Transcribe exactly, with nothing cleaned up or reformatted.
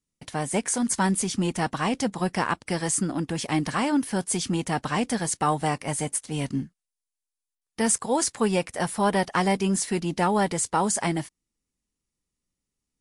etwa sechsundzwanzig Meter breite Brücke abgerissen und durch ein dreiundvierzig Meter breiteres Bauwerk ersetzt werden. Das Großprojekt erfordert allerdings für die Dauer des Baus eine